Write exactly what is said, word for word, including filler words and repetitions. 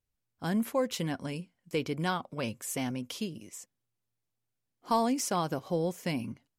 Unfortunately, they did not wake Sammy Keys. Holly saw the whole thing,